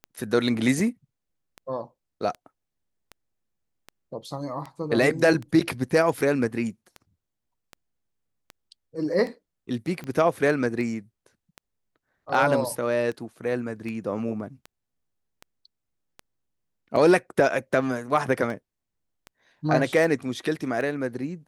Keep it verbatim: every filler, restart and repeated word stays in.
في الدوري الانجليزي؟ اه. لا. طب ثانية واحدة، اللعيب ده لعيب. البيك بتاعه في ريال مدريد. الايه؟ البيك بتاعه في ريال مدريد، اعلى اه. مستوياته في ريال مدريد عموما. اقول لك ت... ت... واحده كمان. انا ماشي. كانت مشكلتي مع ريال مدريد